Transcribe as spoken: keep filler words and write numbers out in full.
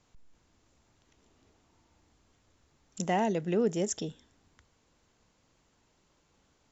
да люблю детский